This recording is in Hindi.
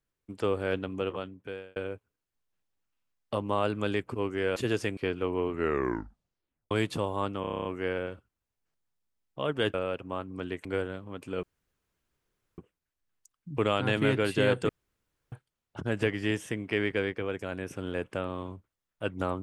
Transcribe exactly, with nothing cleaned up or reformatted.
तो है नंबर वन पे अमाल मलिक हो गया, अक्षय सिंह के लोग हो गए, मोहित चौहान हो गए, और भी अरमान मलिक अगर मतलब पुराने में काफी अगर अच्छी जाए आप। तो जगजीत सिंह के भी कभी कभार गाने सुन लेता हूँ, अदनाम